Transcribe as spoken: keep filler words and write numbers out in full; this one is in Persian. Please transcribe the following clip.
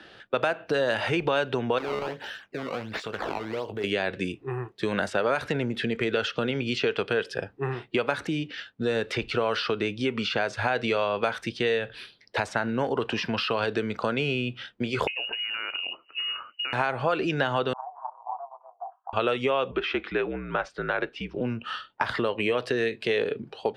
و بعد هی باید دنبال اون عنصر خلاق بگردی تو اون اثر و وقتی نمیتونی پیداش کنی میگی چرت و پرته. یا وقتی تکرار شدگی بیش از حد یا وقتی که تصنع رو توش مشاهده میکنی میگی خب هر حال این نهاد حالا یا به شکل اون متن نراتیو اون اخلاقیات که خب